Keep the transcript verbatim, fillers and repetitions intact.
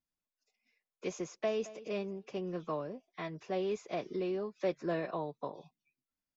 This is based in Kingaroy and plays at Leo Fiedler Oval.